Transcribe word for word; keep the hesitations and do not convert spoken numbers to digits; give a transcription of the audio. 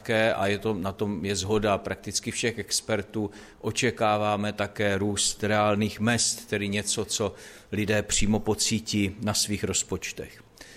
a je to, na tom je shoda prakticky všech expertů, očekáváme také růst reálných mezd, tedy něco, co lidé přímo pocítí na svých rozpočtech.